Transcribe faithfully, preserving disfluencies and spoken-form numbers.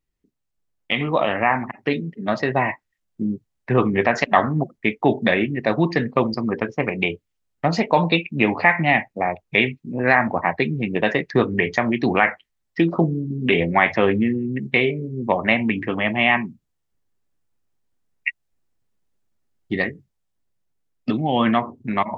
Em cứ gọi là ram hoạt tĩnh thì nó sẽ ra. Ừ, thường người ta sẽ đóng một cái cục đấy, người ta hút chân không xong người ta sẽ phải để. Nó sẽ có một cái điều khác nha, là cái ram của Hà Tĩnh thì người ta sẽ thường để trong cái tủ lạnh, chứ không để ngoài trời như những cái vỏ nem bình thường mà em hay ăn. Thì đấy, đúng rồi, nó nó